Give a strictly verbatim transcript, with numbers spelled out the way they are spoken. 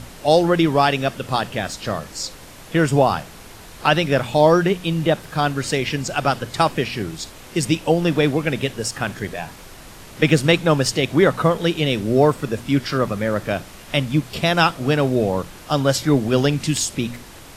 already riding up the podcast charts. Here's why. I think that hard, in-depth conversations about the tough issues is the only way we're going to get this country back. Because make no mistake, we are currently in a war for the future of America, and you cannot win a war unless you're willing to speak